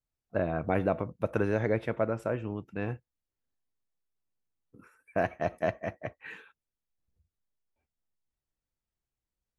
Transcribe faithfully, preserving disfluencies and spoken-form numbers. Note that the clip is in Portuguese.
É, mas dá pra, pra trazer a gatinha pra dançar junto, né?